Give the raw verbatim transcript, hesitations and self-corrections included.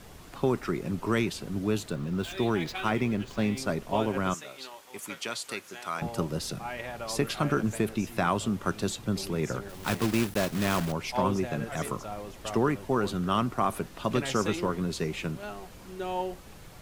poetry and grace and wisdom in the stories hiding in plain sight all around us if we just take the time to listen. six hundred fifty thousand participants later, I believe that now more strongly than ever. StoryCorps is a nonprofit public service organization. Well, no.